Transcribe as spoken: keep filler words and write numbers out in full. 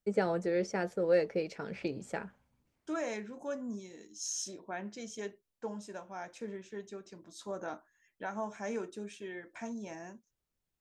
你讲，我觉得下次我也可以尝试一下。对，如果你喜欢这些东西的话，确实是就挺不错的。然后还有就是攀岩，